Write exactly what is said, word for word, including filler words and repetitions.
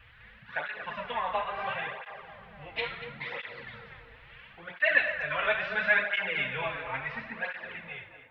خليك فصلتهم على بعض الصحيح ممكن. وبالتالي لو انا بدرس مثلا ان ايه اللي هو عندي سيستم بدرس ان ايه